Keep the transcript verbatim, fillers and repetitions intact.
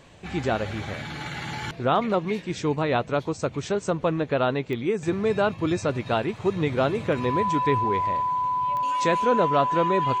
की जा रही है। रामनवमी की शोभा यात्रा को सकुशल संपन्न कराने के लिए जिम्मेदार पुलिस अधिकारी खुद निगरानी करने में जुटे हुए हैं। चैत्र नवरात्र में